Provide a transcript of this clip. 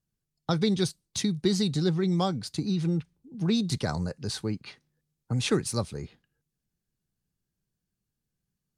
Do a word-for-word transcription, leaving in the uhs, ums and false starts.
I've been just too busy delivering mugs to even read Galnet this week. I'm sure it's lovely.